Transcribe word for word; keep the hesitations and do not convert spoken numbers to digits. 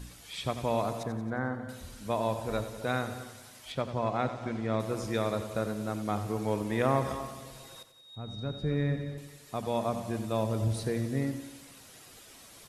shafoatindən və axirətdən şəfaət dünyada ziyarətlərindən məhrum olmayaq. Hazreti Əbu Abdullah el-Hüseyni